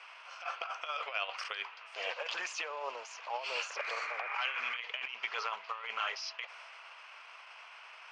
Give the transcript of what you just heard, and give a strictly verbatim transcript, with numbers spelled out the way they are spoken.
Well, three, four. At least you're honest. Honest. I don't make any because I'm very nice.